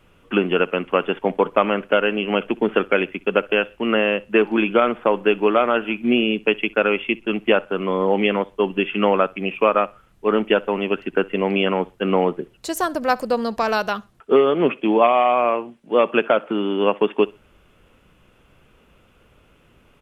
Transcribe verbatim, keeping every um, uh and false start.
plângere pentru acest comportament care nici nu mai știu cum să-l califică. Dacă i-aș spune de huligan sau de golan, aș jigni pe cei care au ieșit în piață în o mie nouă sute optzeci și nouă la Timișoara, ori în Piața Universității în o mie nouă sute nouăzeci. Ce s-a întâmplat cu domnul Palada? Uh, nu știu, a, a plecat, a fost scos